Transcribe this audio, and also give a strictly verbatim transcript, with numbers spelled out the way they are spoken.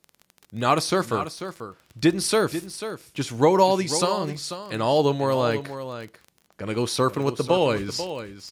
Not a surfer. Not a surfer. Didn't surf. Didn't surf. Just wrote all, Just these, wrote songs, all these songs, and all of them were, like, them were like, gonna go surfing, gonna with, go the surfing with the boys.